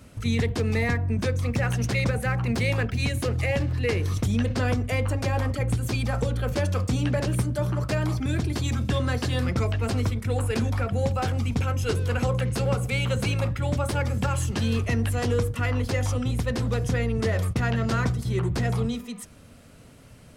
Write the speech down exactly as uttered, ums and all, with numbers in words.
Direkt bemerken, wirkst den Klassenstreber, sagt ihm jemand, Pi ist unendlich. Ich die mit meinen Eltern, ja, dein Text ist wieder ultra fresh, doch Teen-Battles sind doch noch gar nicht möglich, ihr du Dummerchen. Mein Kopf passt nicht in Klos, ey Luca, wo waren die Punches? Deine Haut wirkt so, als wäre sie mit Klowasser gewaschen. Die M-Zeile ist peinlich, wär schon mies, wenn du bei Training rappst. Keiner mag dich hier, du personifizierst